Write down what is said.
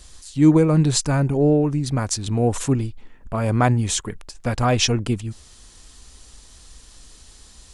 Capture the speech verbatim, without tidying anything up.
You will understand all these matters more fully by a manuscript that I shall give you.